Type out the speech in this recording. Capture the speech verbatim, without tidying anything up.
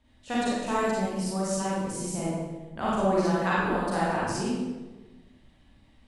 Shattuck tried to make his voice loud as he said, "Not always unhappy ones, I fancy."